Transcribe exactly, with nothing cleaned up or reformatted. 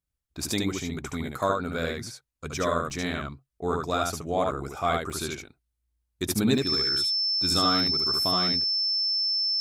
distinguishing between a carton of eggs, a jar of jam, or a glass of water with high precision. Its manipulators, designed with refined